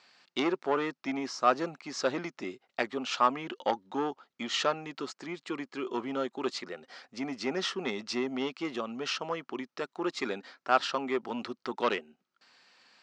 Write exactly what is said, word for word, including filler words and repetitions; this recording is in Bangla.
এরপরে তিনি সাজন কি সাহেলিতে একজন স্বামীর অজ্ঞ ঈর্ষান্বিত স্ত্রীর চরিত্রে অভিনয় করেছিলেন, যিনি জেনে শুনে যে মেয়েকে জন্মের সময় পরিত্যাগ করেছিলেন তার সঙ্গে বন্ধুত্ব করেন।